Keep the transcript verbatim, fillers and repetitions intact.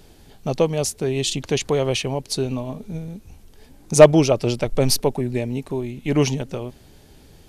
Natomiast jeśli ktoś pojawia się obcy, no, zaburza to, że tak powiem, spokój w Gajemniku i, i różnie to